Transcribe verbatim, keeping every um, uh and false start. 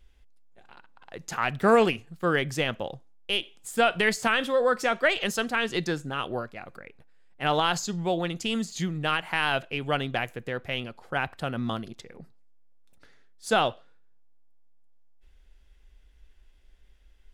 uh, Todd Gurley, for example. It so there's times where it works out great, and sometimes it does not work out great. And a lot of Super Bowl winning teams do not have a running back that they're paying a crap ton of money to. So